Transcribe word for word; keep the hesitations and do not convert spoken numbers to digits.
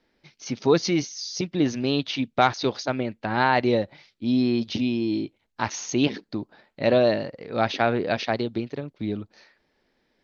Se fosse simplesmente parte orçamentária e de acerto, era, eu achava, eu acharia bem tranquilo.